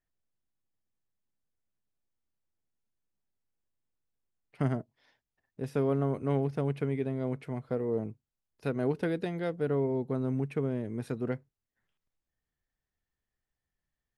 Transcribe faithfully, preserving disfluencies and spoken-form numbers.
Eso igual no, no me gusta mucho a mí que tenga mucho manjar, weón. O sea, me gusta que tenga, pero cuando es mucho me, me satura.